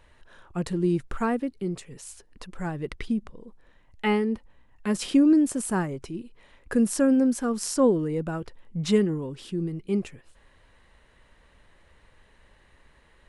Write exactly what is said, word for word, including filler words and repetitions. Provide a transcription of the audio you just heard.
are to leave private interests to private people, and, as human society, concern themselves solely about general human interests.